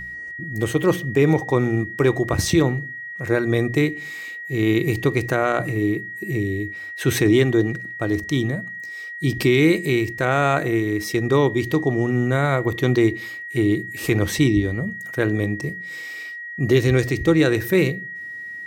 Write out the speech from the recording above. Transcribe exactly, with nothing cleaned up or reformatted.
Nosotros vemos con preocupación realmente eh, esto que está eh, eh, sucediendo en Palestina y que eh, está eh, siendo visto como una cuestión de eh, genocidio, ¿no? Realmente. Desde nuestra historia de fe,